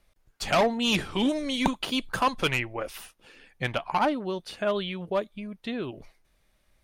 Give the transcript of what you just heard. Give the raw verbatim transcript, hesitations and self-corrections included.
Tell me whom you keep company with, and I will tell you what you do.